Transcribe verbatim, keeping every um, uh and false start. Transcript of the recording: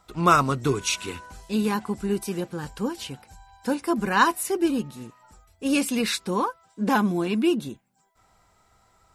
мама дочке. Я куплю тебе платочек, только братца береги. Если что, домой беги.